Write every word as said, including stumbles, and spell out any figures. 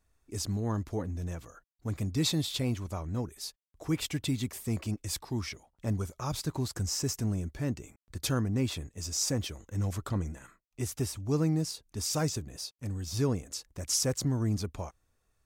is more important than ever. When conditions change without notice, quick strategic thinking is crucial. And with obstacles consistently impending, determination is essential in overcoming them. It's this willingness, decisiveness, and resilience that sets Marines apart.